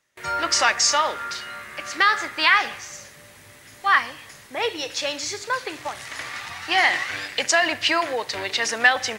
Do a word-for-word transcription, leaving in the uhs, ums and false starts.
Looks like salt. It's melted the ice. Why? Maybe it changes its melting point. Yeah, it's only pure water which has a melting